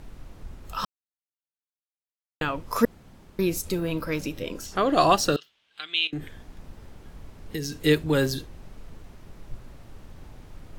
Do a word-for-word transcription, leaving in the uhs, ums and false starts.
you know, crazy, doing crazy things. I would also, I mean, is it was